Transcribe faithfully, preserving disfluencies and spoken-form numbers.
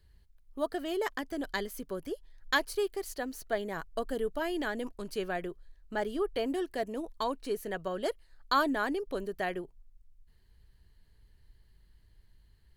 ఒకవేళ అతను అలసిపోతే, అచ్రేకర్ స్టంప్స్ పైన ఒక రూపాయి నాణెం ఉంచేవాడు మరియు టెండూల్కర్ను ఔట్ చేసిన బౌలర్ ఆ నాణెం పొందుతాడు.